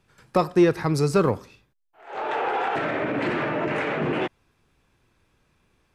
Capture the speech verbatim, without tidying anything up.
تغطية حمزة زروخي.